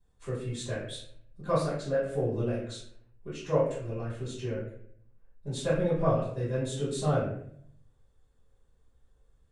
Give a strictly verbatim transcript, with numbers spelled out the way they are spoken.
For a few steps, the Cossacks let fall the legs, which dropped with a lifeless jerk, and stepping apart, they then stood silent.